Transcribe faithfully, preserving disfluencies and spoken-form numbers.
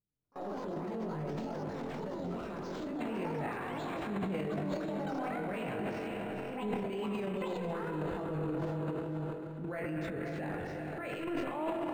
Maybe a little more than the public was ready to accept. Right, it was all